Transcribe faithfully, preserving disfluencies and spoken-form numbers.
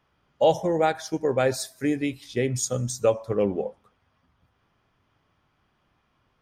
Auerbach supervised Friedrich Jameson's doctoral work.